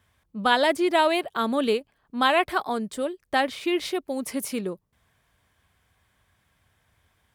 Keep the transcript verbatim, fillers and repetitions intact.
বালাজি রাওয়ের আমলে মারাঠা অঞ্চল তার শীর্ষে পৌঁছেছিল।